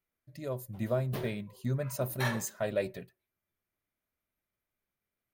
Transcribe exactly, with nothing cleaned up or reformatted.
In the reality of divine pain, human suffering is highlighted.